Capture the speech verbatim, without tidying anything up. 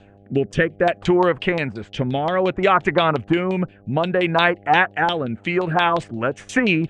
will take that tour of Kansas tomorrow at the Octagon of Doom, Monday night at Allen Fieldhouse. Let's see